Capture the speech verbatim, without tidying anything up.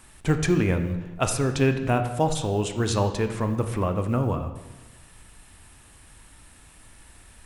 Tertullian asserted that fossils resulted from the flood of Noah.